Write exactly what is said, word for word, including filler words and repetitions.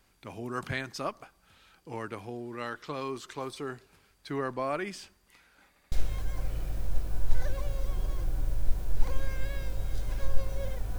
to hold our pants up or to hold our clothes closer to our bodies.